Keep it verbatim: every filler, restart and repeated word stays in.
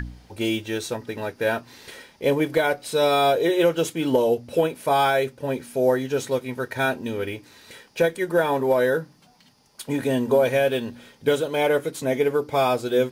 gauges, something like that. And we've got, uh, it, it'll just be low, zero point five, zero point four. You're just looking for continuity. Check your ground wire. You can go ahead and, it doesn't matter if it's negative or positive.